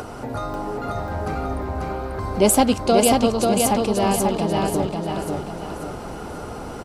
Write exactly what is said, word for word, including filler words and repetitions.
De esa victoria, de esa victoria todos nos ha quedado el galardón.